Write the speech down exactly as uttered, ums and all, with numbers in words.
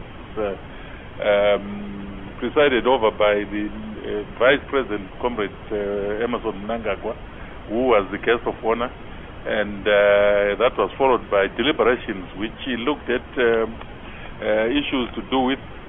uh, um, presided over by the uh, Vice President, Comrade uh, Emmerson Mnangagwa, who was the guest of honor, and uh, that was followed by deliberations which looked at um, uh, issues to do with